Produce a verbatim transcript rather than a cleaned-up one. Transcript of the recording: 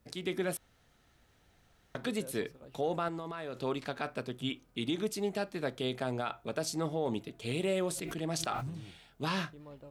聞いてください。昨日、交番の前を通りかかった時、入り口に立ってた警官が私の方を見て敬礼をしてくれました。わあ、